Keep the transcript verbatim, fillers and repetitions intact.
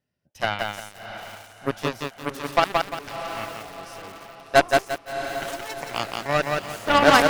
task, which is which is fun. fun, fun. That's that's that's. Uh, uh, uh, so that's,